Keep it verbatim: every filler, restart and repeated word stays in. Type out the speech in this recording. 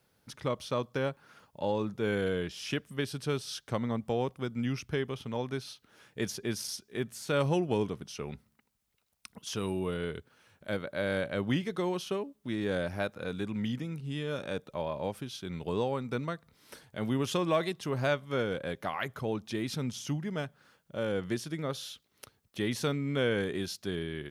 clubs out there, all the ship visitors coming on board with newspapers and all this. It's it's it's a whole world of its own. So uh, a, a, a week ago or so, we uh, had a little meeting here at our office in Rødovre in Denmark, and we were so lucky to have uh, a guy called Jason Sudima uh, visiting us. Jason uh, is the